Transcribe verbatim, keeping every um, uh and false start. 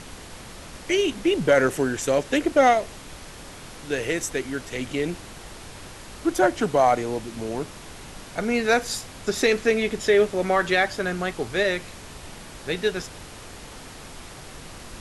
be be better for yourself. Think about the hits that you're taking. Protect your body a little bit more. I mean, that's the same thing you could say with Lamar Jackson and Michael Vick. They did this